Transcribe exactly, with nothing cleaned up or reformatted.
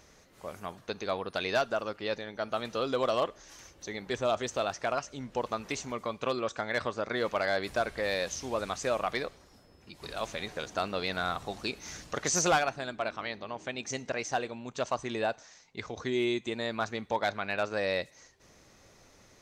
Pues una auténtica brutalidad. Dardo que ya tiene encantamiento del devorador. Así que empieza la fiesta de las cargas. Importantísimo el control de los cangrejos de río para evitar que suba demasiado rápido. Y cuidado Fénix, que le está dando bien a Juji. Porque esa es la gracia del emparejamiento, ¿no? Fénix entra y sale con mucha facilidad. Y Juji tiene más bien pocas maneras de,